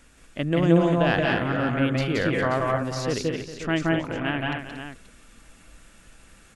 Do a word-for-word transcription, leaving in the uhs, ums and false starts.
And knowing, and knowing all that, that Aaron remained here, far from the city, tranquil and active.